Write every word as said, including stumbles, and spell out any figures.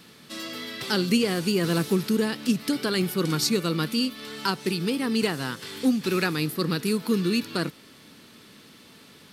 El dia a dia de la cultura i tota la informació del matí a Primera Mirada, un programa informatiu conduït per